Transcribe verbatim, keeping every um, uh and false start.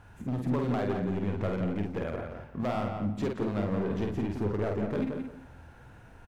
non si vuole mai diventare l'Inghilterra, va, cerca un'agenzia di studio privata in California,